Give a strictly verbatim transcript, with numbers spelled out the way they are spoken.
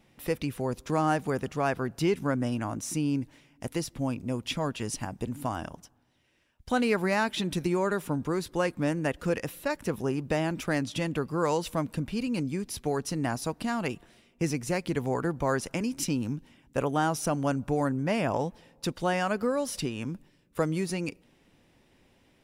fifty-fourth Drive, where the driver did remain on scene. At this point, no charges have been filed. Plenty of reaction to the order from Bruce Blakeman that could effectively ban transgender girls from competing in youth sports in Nassau County. His executive order bars any team that allows someone born male to play on a girls' team from using